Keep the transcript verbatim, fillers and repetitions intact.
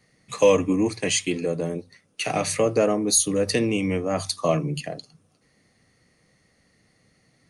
کارگروه تشکیل دادند که افراد در آن به صورت نیمه وقت کار می‌کردند.